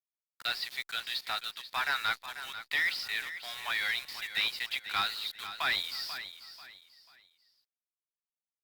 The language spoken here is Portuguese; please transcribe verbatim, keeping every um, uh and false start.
classificando o estado do Paraná como o terceiro com maior incidência de casos do país.